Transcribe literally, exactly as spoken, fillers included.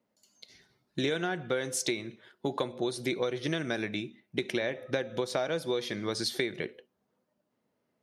Leonard Bernstein, who composed the original melody, declared that Bossara's version was his favorite.